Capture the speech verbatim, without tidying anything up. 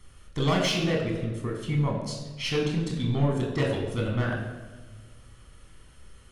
The life she led with him for a few months showed him to be more of a devil than a man.